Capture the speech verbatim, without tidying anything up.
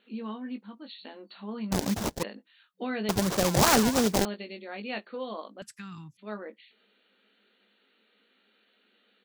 you already published and totally not interested. Or they're going to say, wow, you really validated your idea. Cool. Let's go forward.